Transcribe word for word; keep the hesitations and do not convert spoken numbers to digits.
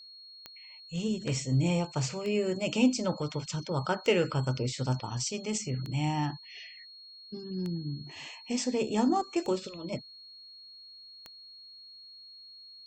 いいですね。やっぱそういうね、現地のことをちゃんと分かってる方と一緒だと安心ですよね。うん。え、それ山結構そのね、